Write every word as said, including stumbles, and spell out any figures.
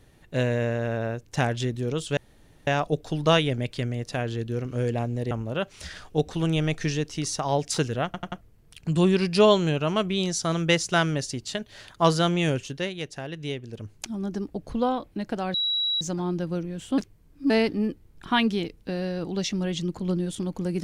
e, tercih ediyoruz ve veya okulda yemek yemeyi tercih ediyorum öğlenleri, akşamları. Okulun yemek ücreti ise altı lira. Doyurucu olmuyor ama bir insanın beslenmesi için azami ölçüde yeterli diyebilirim. Anladım. Okula ne kadar zamanda varıyorsun ve hangi e, ulaşım aracını kullanıyorsun okula giderken?